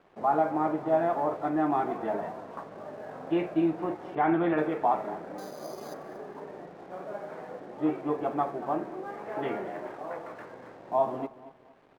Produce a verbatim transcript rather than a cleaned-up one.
बालक महाविद्यालय और कन्या महाविद्यालय के तीन सौ छियानवे लड़के पास हैं जो जो कि अपना कूपन ले गए और उन्हें